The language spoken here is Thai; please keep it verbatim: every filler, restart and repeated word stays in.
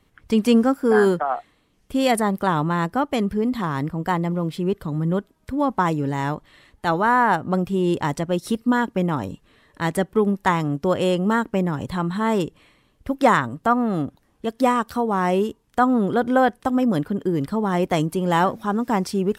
จริงๆก็คือที่อาจารย์กล่าวมาก็เป็นพื้นฐานของการดำรงชีวิตของมนุษย์ทั่วไปอยู่แล้วแต่ว่าบางทีอาจจะไปคิดมากไปหน่อยอาจจะปรุงแต่งตัวเองมากไปหน่อยทำให้ทุกอย่างต้องยากๆเข้าไว้ต้องเลิศๆต้องไม่เหมือนคนอื่นเข้าไว้แต่จริงๆแล้วความต้องการชีวิต